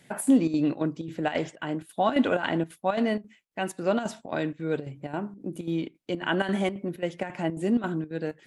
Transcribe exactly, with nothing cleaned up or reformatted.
Herzen liegen und die vielleicht ein Freund oder eine Freundin ganz besonders freuen würde, ja, die in anderen Händen vielleicht gar keinen Sinn machen würde.